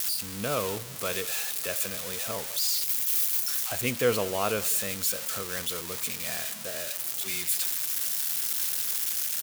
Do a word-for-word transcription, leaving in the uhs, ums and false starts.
No, but it definitely helps. I think there's a lot of things that programs are looking at that we've